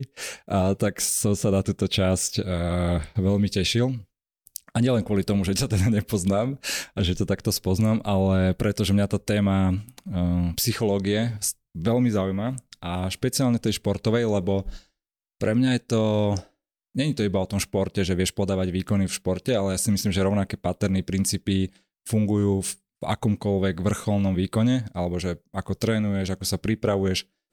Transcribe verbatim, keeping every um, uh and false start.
a tak som sa na túto časť uh, veľmi tešil. A nielen kvôli tomu, že ťa teda nepoznám a že to takto spoznám, ale pretože mňa tá téma uh, psychológie veľmi zaujíma a špeciálne tej športovej, lebo pre mňa je to, nie je to iba o tom športe, že vieš podávať výkony v športe, ale ja si myslím, že rovnaké paterny princípy fungujú v akomkoľvek vrcholnom výkone, alebo že ako trénuješ, ako sa pripravuješ,